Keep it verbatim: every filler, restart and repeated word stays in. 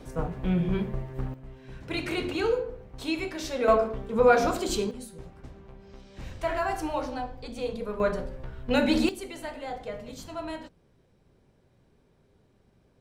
Угу. Прикрепил Киви кошелек. Вывожу в течение суток. Торговать можно, и деньги выводят. Но бегите без оглядки от личного менеджера.